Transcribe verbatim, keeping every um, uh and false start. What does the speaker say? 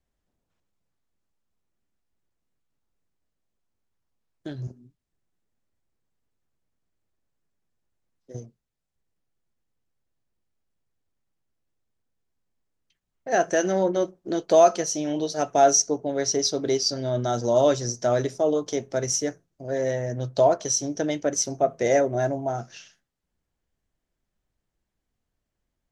Uhum. Sim. É, até no, no, no toque, assim, um dos rapazes que eu conversei sobre isso no- nas lojas e tal, ele falou que parecia, é, no toque, assim, também parecia um papel, não era uma...